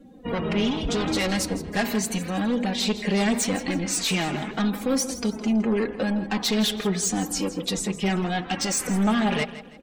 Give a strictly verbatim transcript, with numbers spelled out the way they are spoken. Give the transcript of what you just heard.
Copiii Georgianescu ca festival, dar și creația enesciană. Am fost tot timpul în aceeași pulsație cu ce se cheamă acest mare